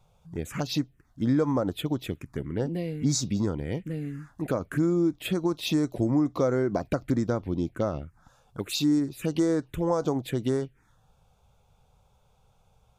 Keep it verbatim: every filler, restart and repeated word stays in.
예, 사십일 년 만에 최고치였기 때문에 네. 이십이 년에 네. 그러니까 그 최고치의 고물가를 맞닥뜨리다 보니까 역시 세계 통화 정책의